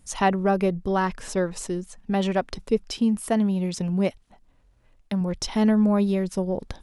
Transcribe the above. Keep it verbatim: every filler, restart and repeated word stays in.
had rugged black surfaces, measured up to fifteen centimeters in width, and were ten or more years old.